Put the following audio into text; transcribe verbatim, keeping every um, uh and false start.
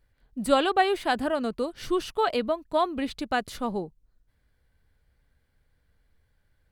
জলবায়ু সাধারণত শুষ্ক এবং কম বৃষ্টিপাত সহ।